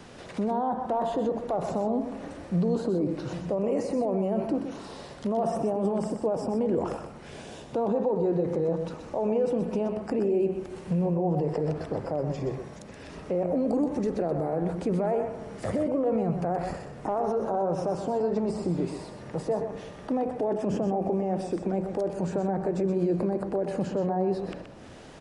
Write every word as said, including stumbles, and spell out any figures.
na taxa de ocupação dos leitos. Então, nesse momento, nós temos uma situação melhor. Então, eu revoguei o decreto. Ao mesmo tempo, criei, no novo decreto que eu acabo de é, um grupo de trabalho que vai regulamentar as, as ações admissíveis. Tá certo? Como é que pode funcionar o comércio? Como é que pode funcionar a academia? Como é que pode funcionar isso?